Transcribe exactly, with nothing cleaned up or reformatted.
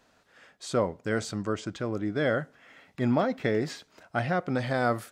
So there's some versatility there. In my case, I happen to have